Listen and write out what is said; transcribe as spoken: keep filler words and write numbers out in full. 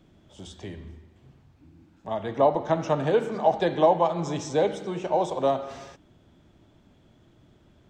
System. Ja, der Glaube kann schon helfen, auch der Glaube an sich selbst durchaus oder